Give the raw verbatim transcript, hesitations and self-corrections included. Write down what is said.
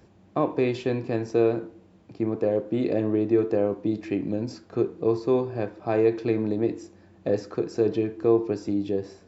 outpatient cancer chemotherapy and radiotherapy treatments could also have higher claim limits as could surgical procedures